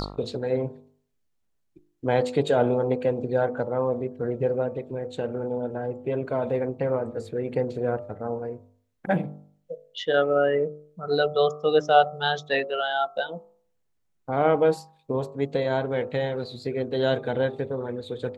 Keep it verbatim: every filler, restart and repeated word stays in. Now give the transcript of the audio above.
कुछ नहीं। मैच के चालू होने का इंतजार कर रहा हूँ। अभी थोड़ी देर बाद एक मैच चालू होने वाला है आईपीएल का, आधे घंटे बाद, बस वही का इंतजार कर रहा हूँ भाई। अच्छा भाई, मतलब दोस्तों के साथ मैच देख रहे हैं यहाँ पे हम। हाँ बस, दोस्त भी तैयार बैठे हैं, बस उसी का इंतजार कर रहे थे, तो मैंने सोचा